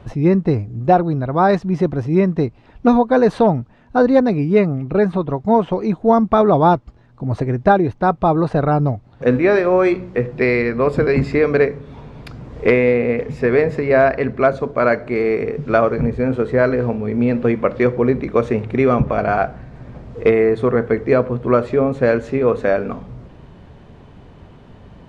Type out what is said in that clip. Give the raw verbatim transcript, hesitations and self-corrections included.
Presidente Darwin Narváez, vicepresidente. Los vocales son Adriana Guillén, Renzo Troncoso y Juan Pablo Abad. Como secretario está Pablo Serrano. El día de hoy, este doce de diciembre, eh, se vence ya el plazo para que las organizaciones sociales o movimientos y partidos políticos se inscriban para eh, su respectiva postulación, sea el sí o sea el no.